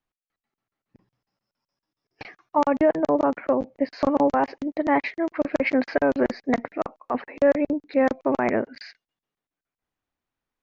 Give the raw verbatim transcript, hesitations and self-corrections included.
AudioNova Group is Sonova's international professional service network of hearing care providers.